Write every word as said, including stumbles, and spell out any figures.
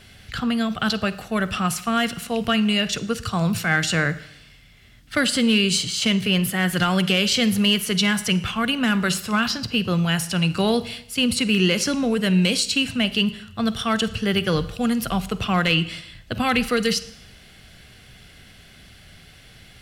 Coming up at about quarter past five, followed by Nuacht with Colin Farter. First in news, Sinn Féin says that allegations made suggesting party members threatened people in West Donegal seems to be little more than mischief making on the part of political opponents of the party. The party further